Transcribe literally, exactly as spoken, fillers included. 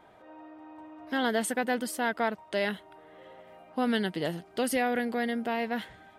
Me ollaan tässä katseltu sääkarttoja. Huomenna pitäisi olla tosi aurinkoinen päivä.